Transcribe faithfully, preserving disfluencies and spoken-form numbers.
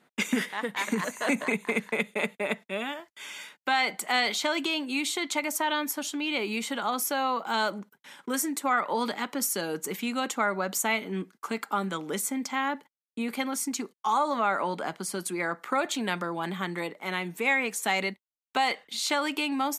But uh, Shelly Gang, you should check us out on social media. You should also uh, listen to our old episodes. If you go to our website and click on the Listen tab, you can listen to all of our old episodes. We are approaching number one hundred, and I'm very excited. But Shelly Gang, most